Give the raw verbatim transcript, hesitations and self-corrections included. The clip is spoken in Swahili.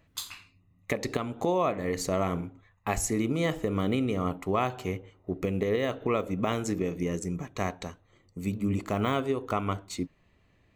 Katika mkoa wa Dar es Salaam, asilimia themanini ya watu wake hupendelea kula vibanzi vya viazi mbatata vijulikanavyo kama chips.